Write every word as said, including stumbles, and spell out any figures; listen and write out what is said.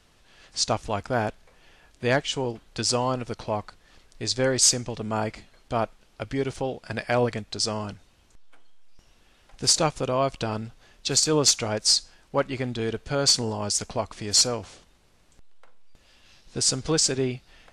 stuff like that. The actual design of the clock is very simple to make, but a beautiful and elegant design. The stuff that I've done just illustrates what you can do to personalize the clock for yourself. The simplicity